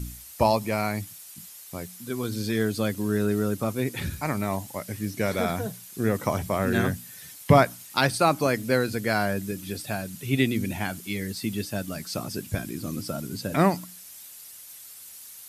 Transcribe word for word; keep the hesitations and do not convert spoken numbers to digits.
bald guy. Like, was his ears like really, really puffy? I don't know if he's got a real cauliflower no. ear. But I stopped, like, there was a guy that just had, he didn't even have ears. He just had, like, sausage patties on the side of his head. I don't,